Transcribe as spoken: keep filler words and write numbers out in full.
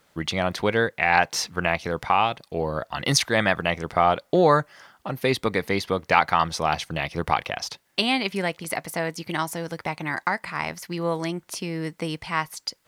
reaching out on Twitter at vernacularpod, or on Instagram at vernacularpod, or on Facebook at facebook.com slash vernacularpodcast. And if you like these episodes, you can also look back in our archives. We will link to the past